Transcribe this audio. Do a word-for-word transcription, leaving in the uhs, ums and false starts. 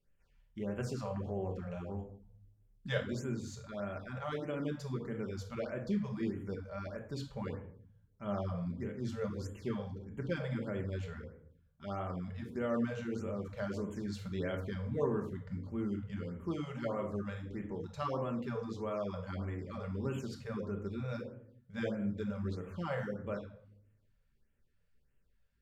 Yeah, this is on a whole other level. Yeah, this is, uh, and I, you know, I meant to look into this, but I, I do believe that uh, at this point, um, you know, Israel has killed, depending on how you measure it. Um, if there are measures of casualties for the Afghan war, or if we conclude, you know, include however many people the Taliban killed as well, and how many other militias killed, da, da, da, da, then the numbers are higher. But